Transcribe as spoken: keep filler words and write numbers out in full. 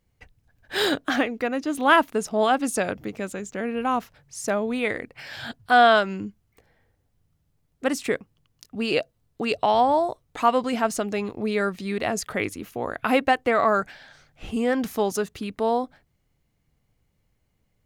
I'm gonna just laugh this whole episode because I started it off so weird. Um, but it's true. We we all probably have something we are viewed as crazy for. I bet there are handfuls of people